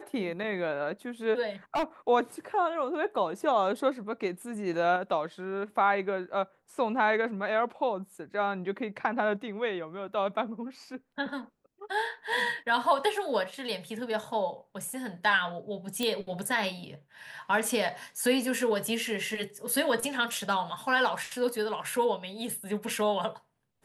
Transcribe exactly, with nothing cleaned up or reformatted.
挺那个的，就是对，啊，我去看到那种特别搞笑的，说什么给自己的导师发一个呃，送他一个什么 AirPods，这样你就可以看他的定位有没有到办公室。然后，但是我是脸皮特别厚，我心很大，我我不介，我不在意，而且，所以就是我即使是，所以我经常迟到嘛。后来老师都觉得老说我没意思，就不说我了。